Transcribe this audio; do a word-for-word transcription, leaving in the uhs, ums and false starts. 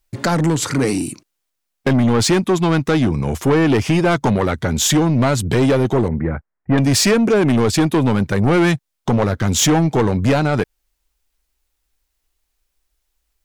Carlos Rey. En mil novecientos noventa y uno fue elegida como la canción más bella de Colombia y en diciembre de mil novecientos noventa y nueve como la canción colombiana de